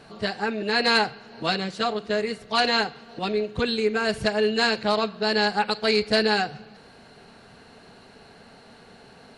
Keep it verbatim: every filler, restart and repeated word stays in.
أمننا ونشرت رزقنا، ومن كل ما سألناك ربنا أعطيتنا.